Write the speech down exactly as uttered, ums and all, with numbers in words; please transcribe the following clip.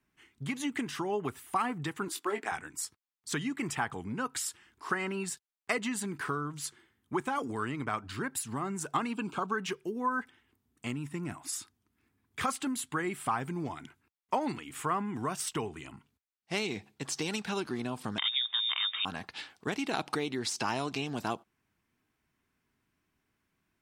gives you control with five different spray patterns, so you can tackle nooks, crannies, edges, and curves without worrying about drips, runs, uneven coverage, or anything else. Custom Spray five in one. Only from Rust-Oleum. Hey, it's Danny Pellegrino from Sonic. Ready to upgrade your style game without